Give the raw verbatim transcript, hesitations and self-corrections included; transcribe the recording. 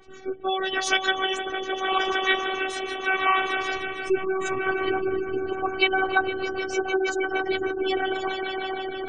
Я sé que no hay esperanza para la gente que necesita más. Porque no hay